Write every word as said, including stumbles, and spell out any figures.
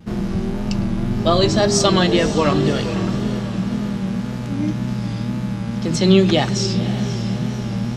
Well, at least I have some idea of what I'm doing. Continue, yes.